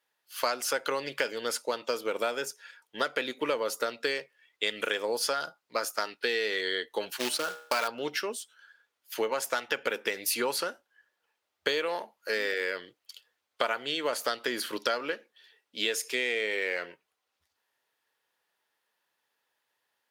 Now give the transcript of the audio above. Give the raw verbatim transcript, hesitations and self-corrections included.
falsa crónica de unas cuantas verdades. Una película bastante enredosa, bastante confusa. Para muchos fue bastante pretenciosa, pero eh, para mí bastante disfrutable. Y es que